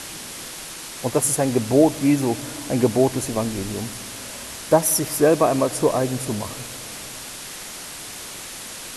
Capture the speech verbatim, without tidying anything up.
Und das ist ein Gebot Jesu, ein Gebot des Evangeliums. Das sich selber einmal zu eigen zu machen.